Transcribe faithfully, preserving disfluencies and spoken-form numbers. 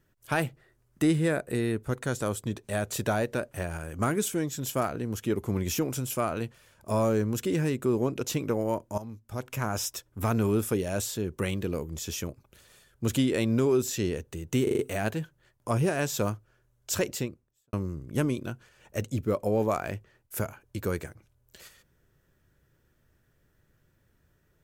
Hej, det her øh, podcastafsnit er til dig, der er markedsføringsansvarlig, måske er du kommunikationsansvarlig, og øh, måske har I gået rundt og tænkt over, om podcast var noget for jeres øh, brand eller organisation. Måske er I nået til, at det, det er det, og her er så tre ting, som jeg mener, at I bør overveje, før I går i gang.